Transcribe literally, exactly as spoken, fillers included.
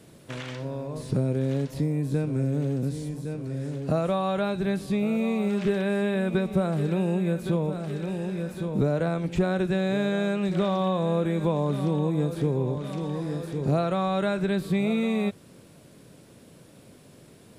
سر تیزم حرارت رسیده به پهلوی تو، ورم کرده انگاری بازوی تو. حرارت رسید